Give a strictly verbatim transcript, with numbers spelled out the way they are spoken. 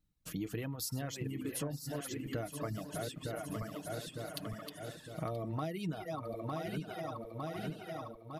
Ефремов с няшным лицом. Так, понятно. Так, понятно. Так, понятно. А, Марина. Марина. Марина.